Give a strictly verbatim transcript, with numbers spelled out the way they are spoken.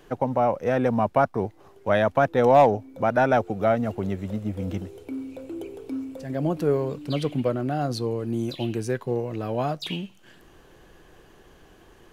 kwamba yale mapato wayapate wao badala ya kugawanya kwenye vijiji vingine. Changamoto tunazokumbana nazo ni ongezeko la watu,